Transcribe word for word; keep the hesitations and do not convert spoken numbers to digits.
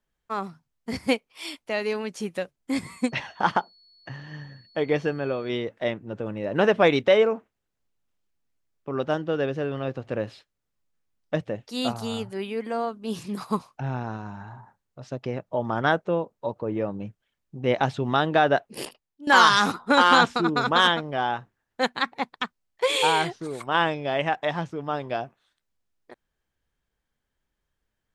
Oh, te odio muchito. Es que ese me lo vi. Eh, no tengo ni idea. No es de Fairy Tail, por lo tanto debe ser de uno de estos tres. Este. Kiki, Ah, do you love me? No. ah. O sea que o Manato o Koyomi. De Azumanga. Da... As, No. Azumanga. Azumanga. Es, a- es Azumanga.